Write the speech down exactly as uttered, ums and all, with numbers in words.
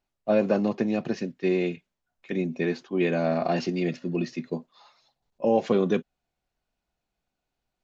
La verdad no tenía presente que el Inter estuviera a ese nivel futbolístico. O fue un